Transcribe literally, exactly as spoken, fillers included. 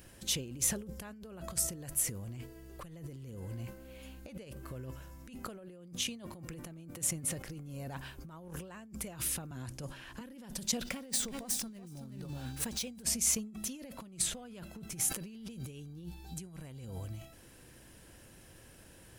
cieli, salutando la costellazione, quella del leone. Ed eccolo, piccolo leoncino completamente senza criniera, ma urlante e affamato, arrivato a cercare il suo posto nel mondo, facendosi sentire con i suoi acuti strilli degni di un re leone.